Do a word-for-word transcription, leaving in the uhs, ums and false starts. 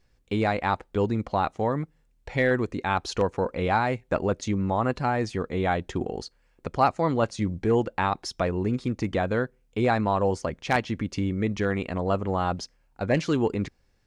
A I app building platform paired with the App Store for A I that lets you monetize your A I tools. The platform lets you build apps by linking together A I models like ChatGPT, Midjourney, and eleven labs. Eventually will integrate